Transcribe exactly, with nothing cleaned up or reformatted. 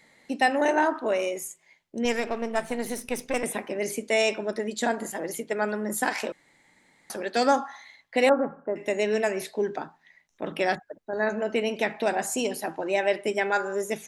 cita nueva, pues mis recomendaciones es que esperes a que ver si te, como te he dicho antes, a ver si te mando un mensaje. Sobre todo, creo que te, te debe una disculpa, porque las personas no tienen que actuar así, o sea, podía haberte llamado desde